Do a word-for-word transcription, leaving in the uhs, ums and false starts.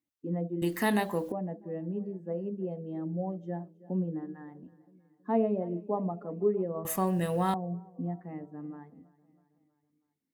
Inajulikana kwa kuwa na piramidi zaidi ya mia moja kumi na nane. Haya yalikuwa makaburi ya wafalme wao miaka ya zamani.